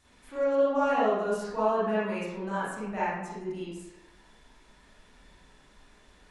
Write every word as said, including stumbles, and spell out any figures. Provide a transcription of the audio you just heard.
For a little while, those squalid memories will not sink back into the deeps.